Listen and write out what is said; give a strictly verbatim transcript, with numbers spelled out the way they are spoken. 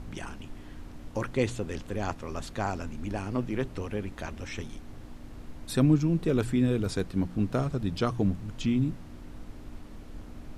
Biani. Orchestra del Teatro alla Scala di Milano, direttore Riccardo Chailly. Siamo giunti alla fine della settima puntata di Giacomo Puccini